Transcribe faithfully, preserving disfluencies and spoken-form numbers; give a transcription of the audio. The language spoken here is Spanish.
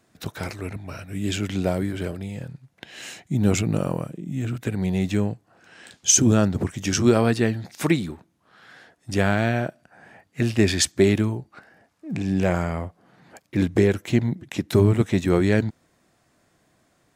tocarlo, hermano, y esos labios se abrían y no sonaba, y eso terminé yo sudando, porque yo sudaba ya en frío, ya el desespero, la, el ver que, que todo lo que yo había